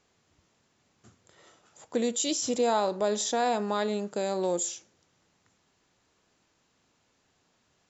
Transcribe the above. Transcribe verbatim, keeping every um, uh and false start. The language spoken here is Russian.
включи сериал большая маленькая ложь